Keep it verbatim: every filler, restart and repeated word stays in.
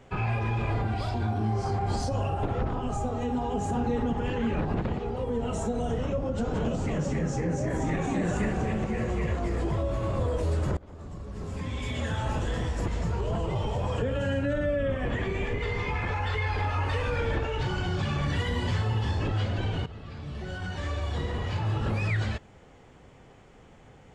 Arena, saliendo medio. No olvidaste la liga, muchachos. Yes, yes, yes, yes, yes, yes, yes, yes, yes.